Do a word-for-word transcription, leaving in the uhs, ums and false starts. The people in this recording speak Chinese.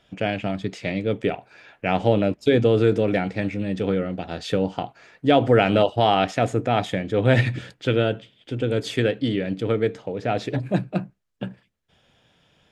站上去填一个表，然后呢，最多最多两天之内就会有人把它修好，要不然的话，下次大选就会这个这这个区的议员就会被投下去。